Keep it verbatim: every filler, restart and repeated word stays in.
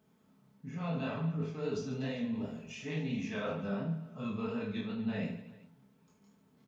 Jardin prefers the name Jenny Jardin over her given name.